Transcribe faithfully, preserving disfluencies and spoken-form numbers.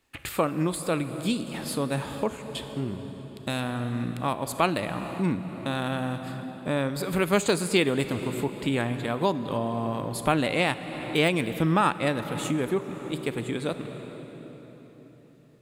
For nostalgi, så det holdt mm. uh, å spille igjen. Mm. Uh, uh, for det første så sier det jo litt om hvor fort tida egentlig har gått, og, og spillet er egentlig, for meg er det fra tjue fjorten, ikke fra tjue sytten.